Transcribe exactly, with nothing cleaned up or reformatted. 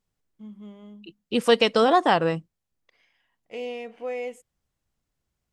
Ujú. Y fue que toda la tarde. Eh, pues